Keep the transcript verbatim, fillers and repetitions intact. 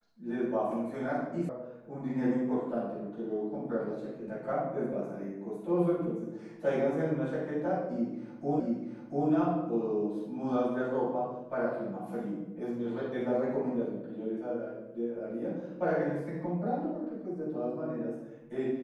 les va a funcionar y un dinero importante, porque luego comprar la chaqueta acá les va a salir costoso. Entonces tráiganse una chaqueta y, un, y una o dos mudas de ropa para clima frío. Es, mi, es la recomendación que yo les daría para que no estén comprando, porque pues de todas maneras eh,